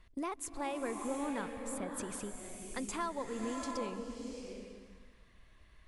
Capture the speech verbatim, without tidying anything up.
Let's play we're grown up, said Cece, and tell what we mean to do.